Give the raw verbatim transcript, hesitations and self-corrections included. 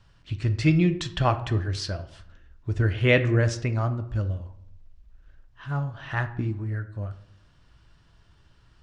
She continued to talk to herself, with her head resting on the pillow. How happy we are going.